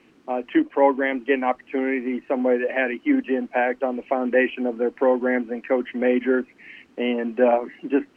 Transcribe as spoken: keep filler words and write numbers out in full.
uh, two programs get an opportunity, somebody that had a huge impact on the foundation of their programs, and Coach Majors. And uh, just